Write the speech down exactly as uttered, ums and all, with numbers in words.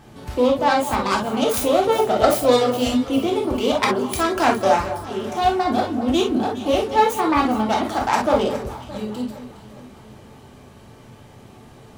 PayPal සමාගමේ සේවය කළ ස්ලෝවකින් තිදෙනෙකුගේ අලුත් සංකල්පයක්. ඒකයි මම මුලින්ම පේපල් සමාගම ගැන කතා කළේ.